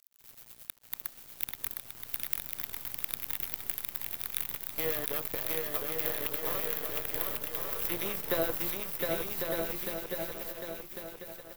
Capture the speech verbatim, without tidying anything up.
Good, okay, good, okay. See these dubs, see these dubs, dubs, dubs, dubs, dubs, dubs.